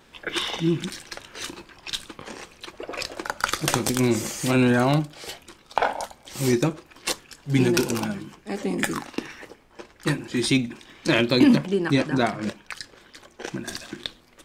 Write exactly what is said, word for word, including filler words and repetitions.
Ito, tignan mo. Ano yan? Ito? Binago na. Ito yung binago. Yan, sisig. Ayan, ito. Dinakdak. Manala.